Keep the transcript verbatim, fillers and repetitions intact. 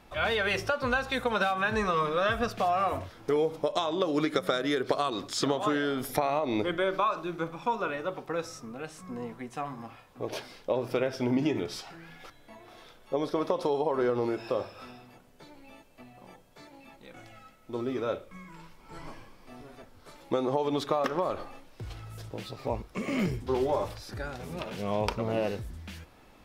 Ja, jag visste att de där skulle komma till användning någon gång. Det var därför jag sparade dem. Jo, och alla olika färger på allt. Så ja, man får ju fan... Vi behöver bara, du behöver hålla reda på plussen. Resten är skitsamma. Ja, för resten är minus. Ja, men ska vi ta två var och göra någon nytta? De ligger där. Men har vi några skarvar? Vad så fan? Blåa. Skarvar? Ja, sån här.